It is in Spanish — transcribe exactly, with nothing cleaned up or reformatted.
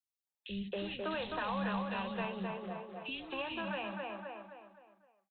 Esto es ahora, ahora, ciento veinte.